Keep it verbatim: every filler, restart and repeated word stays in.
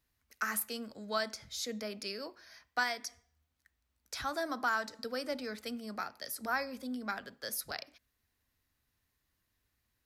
asking what should they do, but tell them about the way that you're thinking about this. Why are you thinking about it this way?